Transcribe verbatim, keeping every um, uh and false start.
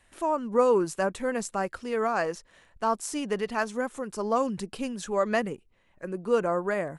Fawn Rose, thou turnest thy clear eyes, thou'lt see that it has reference alone to kings who are many, and the good are rare.